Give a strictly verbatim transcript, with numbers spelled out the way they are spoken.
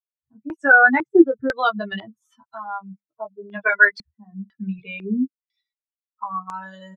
Okay, so next is approval of the minutes um, of the November tenth meeting. Uh,